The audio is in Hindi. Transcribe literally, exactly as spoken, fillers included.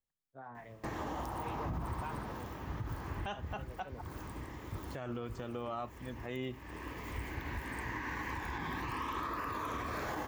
अरे वाह, सही जवाब, काम करो। अब चलो चलो। चलो चलो, आपने भाई